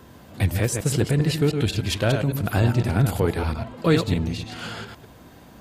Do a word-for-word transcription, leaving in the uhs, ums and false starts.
Ein Fest, das lebendig wird durch die Gestaltung von allen, die daran Freude haben. Euch nämlich.